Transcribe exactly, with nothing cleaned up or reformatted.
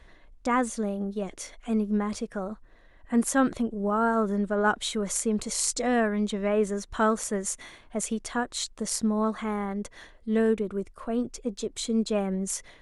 dazzling yet enigmatical, and something wild and voluptuous seemed to stir in Gervaise's pulses as he touched the small hand loaded with quaint Egyptian gems